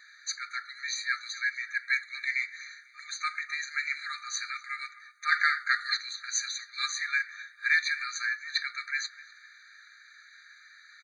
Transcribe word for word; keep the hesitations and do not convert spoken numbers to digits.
Европската комисија во следните пет години уставните измени мора да се направат така како што сме се согласиле, рече на заедничката пресконференција.